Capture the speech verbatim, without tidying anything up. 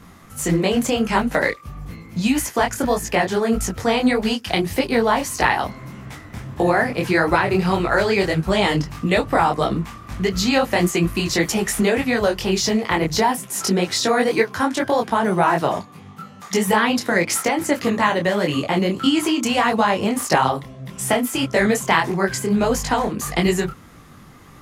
and maintain comfort. Use flexible scheduling to plan your week and fit your lifestyle. Or if you're arriving home earlier than planned, no problem. The geofencing feature takes note of your location and adjusts to make sure that you're comfortable upon arrival. Designed for extensive compatibility and an easy D I Y install, Sensi Thermostat works in most homes and is a